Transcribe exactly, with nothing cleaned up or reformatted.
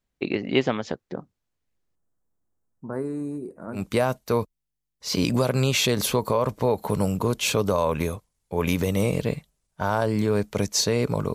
ठीक है, ये समझ सकते हो। भाई Un piatto si guarnisce il suo corpo con un goccio d'olio, olive nere, aglio e prezzemolo